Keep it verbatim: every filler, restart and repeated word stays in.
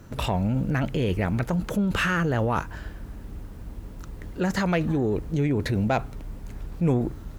ของนางเอกอะมันต้องพุ่งพลาดแล้วอะแล้วทำไมอยู่อยู่ๆถึงแบบหนู